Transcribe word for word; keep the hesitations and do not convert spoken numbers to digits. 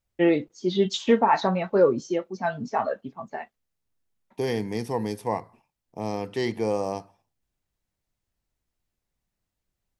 是其实吃法上面会有一些互相影响的地方在。对，没错儿没错儿。呃，这个